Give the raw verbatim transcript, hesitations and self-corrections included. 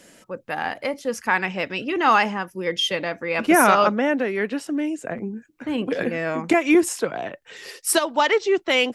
with that. It just kind of hit me. You know, I have weird shit every episode. Yeah, Amanda, you're just amazing. Thank you. Get used to it. So what did you think